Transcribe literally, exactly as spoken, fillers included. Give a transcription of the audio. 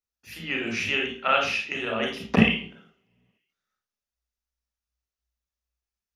Fille et le chéri H et le Rick Payne.